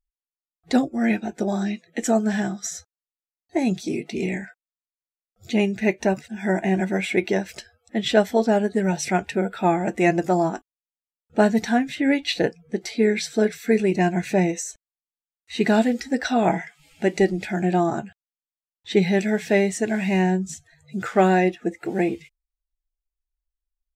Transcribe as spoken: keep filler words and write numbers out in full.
Don't worry about the wine. It's on the house. Thank you, dear. Jane picked up her anniversary gift and shuffled out of the restaurant to her car at the end of the lot. By the time she reached it, the tears flowed freely down her face. She got into the car, but didn't turn it on. She hid her face in her hands and cried with great